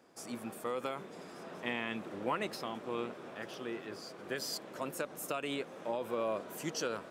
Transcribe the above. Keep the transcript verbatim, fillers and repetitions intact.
even further. And one example actually is this concept study of a future